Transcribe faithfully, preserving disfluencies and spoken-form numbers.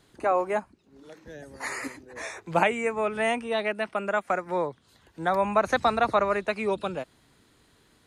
क्या हो गया? लग गए भाई। ये बोल रहे हैं कि क्या कहते हैं पंद्रह फर वो नवंबर से पंद्रह फरवरी तक ही ओपन रहे।